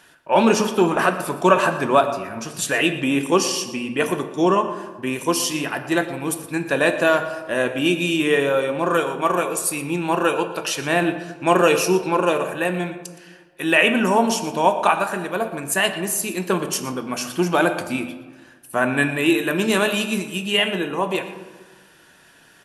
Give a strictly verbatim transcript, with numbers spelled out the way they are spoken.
عمري شفته لحد في الكوره لحد دلوقتي، يعني ما شفتش لعيب بيخش بي بياخد الكوره بيخش يعدي لك من وسط اتنين تلاته، آه، بيجي آه، مره مره يقص يمين، مره يقطك شمال، مره يشوط، مره يروح لامم. اللعيب اللي هو مش متوقع ده، خلي بالك من ساعه ميسي انت ما بتش... ما ما شفتوش بقالك كتير. فان إن ي- لامين يامال يجي يجي يعمل اللي هو بيعمل.